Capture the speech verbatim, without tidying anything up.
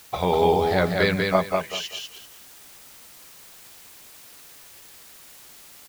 who have been published.